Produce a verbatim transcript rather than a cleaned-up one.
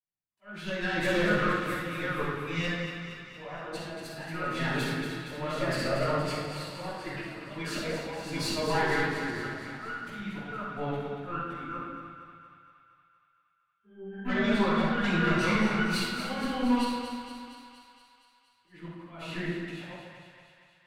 Thursday night, you ever ever win? We we celebrate people will hurt you. When you were hurting your children, here's one question.